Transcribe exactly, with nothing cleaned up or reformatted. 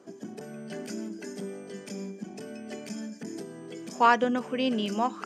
সোৱাদ অনুসৰি নিমখ